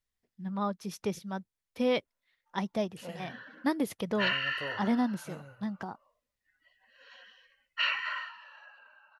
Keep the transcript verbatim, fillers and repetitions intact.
生落ちしてしまって会いたいですね。なんですけど、なるほど。あれなんですよ。うん。なんか、